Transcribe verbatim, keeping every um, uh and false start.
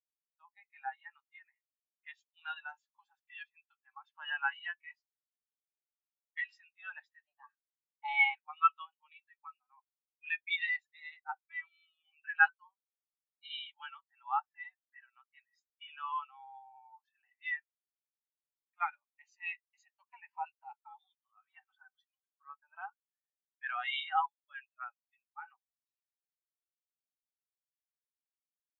toque que la I A no tiene, que es una de las cosas que yo siento que más falla la I A, que es el sentido de la estética. Eh, cuando algo es bonito y cuando no. Tú le pides, eh, hazme un relato y bueno, te lo hace, pero no tiene estilo, no se lee bien. Claro, ese, ese toque le falta aún todavía, no sabemos si en un futuro lo tendrá, pero ahí aún puede entrar el humano.